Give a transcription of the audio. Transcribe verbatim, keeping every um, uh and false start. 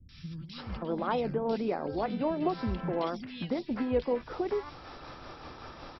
If reliability are what you're looking for, this vehicle couldn't